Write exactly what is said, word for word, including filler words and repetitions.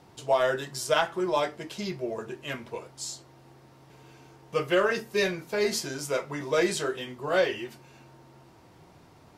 It's wired exactly like the keyboard inputs. The very thin faces that we laser engrave